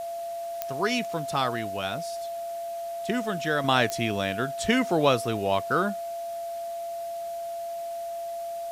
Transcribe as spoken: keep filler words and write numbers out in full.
three from Tyree West, two from Jeremiah T. Lander, two for Wesley Walker.